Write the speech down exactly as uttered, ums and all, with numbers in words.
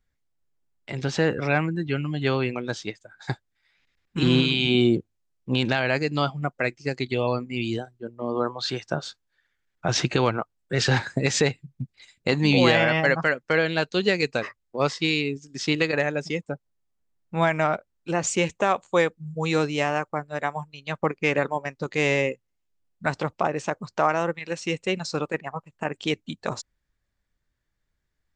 Entonces, realmente yo no me llevo bien con la siesta. Mm, Y, y la verdad que no es una práctica que yo hago en mi vida. Yo no duermo siestas. Así que bueno, esa, ese es mi vida, ¿verdad? Pero, bueno, pero, pero en la tuya, ¿qué tal? ¿Vos sí, sí le querés a la siesta? bueno, la siesta fue muy odiada cuando éramos niños porque era el momento que nuestros padres se acostaban a dormir la siesta y nosotros teníamos que estar quietitos.